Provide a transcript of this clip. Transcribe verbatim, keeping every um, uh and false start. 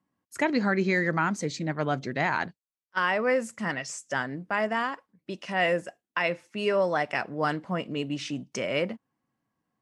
It's got to be hard to hear your mom say she never loved your dad. I was kind of stunned by that because I feel like at one point maybe she did,